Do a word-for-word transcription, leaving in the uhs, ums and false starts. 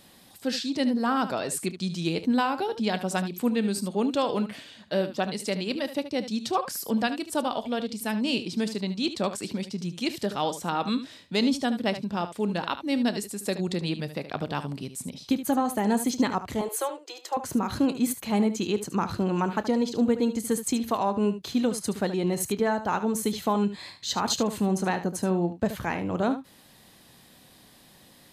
verschiedene Lager. Es gibt die Diätenlager, die einfach sagen, die Pfunde müssen runter und äh, dann ist der Nebeneffekt der Detox. Und dann gibt es aber auch Leute, die sagen, nee, ich möchte den Detox, ich möchte die Gifte raushaben. Wenn ich dann vielleicht ein paar Pfunde abnehme, dann ist das der gute Nebeneffekt, aber darum geht es nicht. Gibt es aber aus deiner Sicht eine Abgrenzung? Detox machen ist keine Diät machen. Man hat ja nicht unbedingt dieses Ziel vor Augen, Kilos zu verlieren. Es geht ja darum, sich von Schadstoffen und so weiter zu befreien, oder?